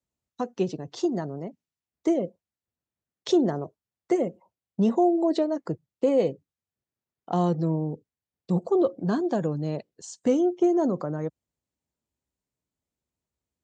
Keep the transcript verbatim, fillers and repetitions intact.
パッケージが金なのね。で、金なの。で、日本語じゃなくって、あの、どこのなんだろうね、スペイン系なのかな、や